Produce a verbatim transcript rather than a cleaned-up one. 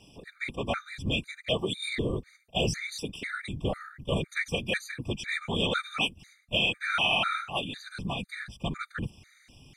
and Maple Valley is making every year as a security guard. Going to take this in pajama oil in it, and uh, I'll use it as my gas coming up.